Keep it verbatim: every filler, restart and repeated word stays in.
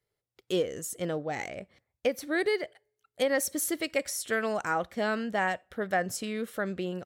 is, in a way. It's rooted in a specific external outcome that prevents you from being